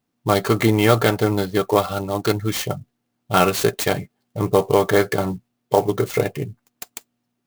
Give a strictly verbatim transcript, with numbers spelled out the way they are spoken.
Mae coginio gan ddefnyddio gwahanol gynhwysion ar y setiau yn boblogaidd gan bobl gyffredin.